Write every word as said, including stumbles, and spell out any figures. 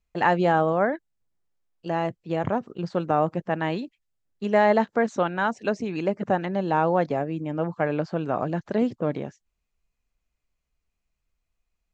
el aviador, la de tierra, los soldados que están ahí, y la de las personas, los civiles que están en el lago allá viniendo a buscar a los soldados, las tres historias.